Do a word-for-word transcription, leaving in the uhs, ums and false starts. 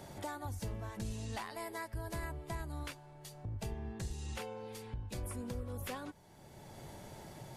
たのそばにいられなくなったのいつもの散歩